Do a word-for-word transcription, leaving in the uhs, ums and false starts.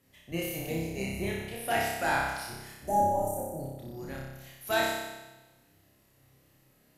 nesse mês de dezembro, que faz parte da nossa cultura, faz